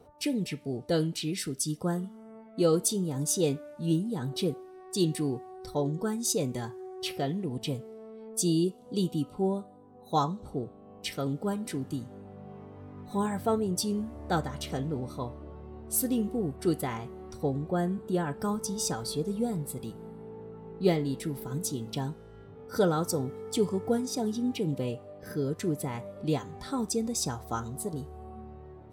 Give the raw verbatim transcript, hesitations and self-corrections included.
政治部等直属机关，由泾阳县云阳镇进驻潼关县的陈卢镇及立地坡、黄埔、城关诸地。红二方面军到达陈卢后，司令部住在潼关第二高级小学的院子里，院里住房紧张，贺老总就和关向英政委合住在两套间的小房子里。